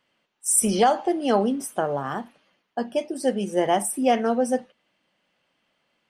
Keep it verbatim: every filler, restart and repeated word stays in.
Si ja el teníeu instal·lat, aquest us avisarà si hi ha noves actualitzacions.